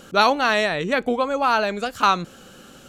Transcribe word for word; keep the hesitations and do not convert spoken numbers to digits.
แล้วไงไอ้เหี้ยกูก็ไม่ว่าอะไรมึงสักคำ